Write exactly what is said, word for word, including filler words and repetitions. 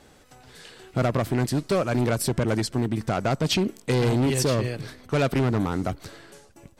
Allora, prof, innanzitutto la ringrazio per la disponibilità dataci e inizio piacere. Con la prima domanda.